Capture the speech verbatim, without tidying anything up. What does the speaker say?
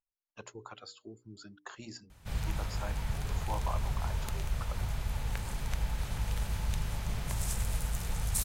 Naturkatastrophen sind Krisen, die jederzeit ohne Vorwarnung eintreten können.